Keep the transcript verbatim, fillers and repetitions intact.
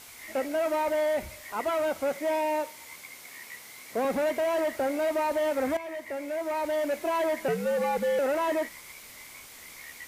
तन्नभावे अभवस्य कोशेटाय तन्नभावे ब्रह्माय तन्नभावे मित्राय तन्नभावे ऋणाय